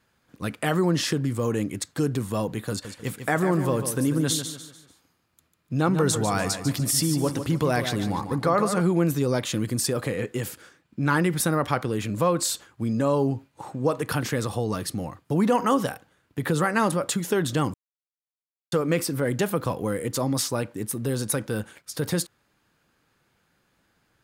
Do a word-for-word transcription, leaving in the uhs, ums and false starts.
Like, everyone should be voting. It's good to vote because if, if everyone, everyone votes, then even just numbers-wise, we can see what the people actually want. Regardless of who wins the election, we can see, okay, if ninety percent of our population votes, we know what the country as a whole likes more. But we don't know that because right now it's about two-thirds don't. So it makes it very difficult where it's almost like it's there's it's like the statistic.